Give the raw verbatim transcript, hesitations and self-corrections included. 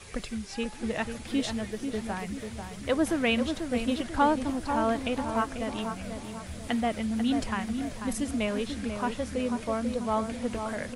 opportunity for the execution of this design. It was arranged that he should call at the hotel at eight o'clock that evening, and that in the meantime, Missus Maylie should be cautiously informed of all that had occurred.